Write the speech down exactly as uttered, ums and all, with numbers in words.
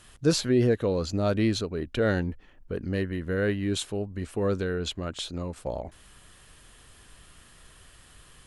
This vehicle is not easily turned, but may be very useful before there is much snowfall.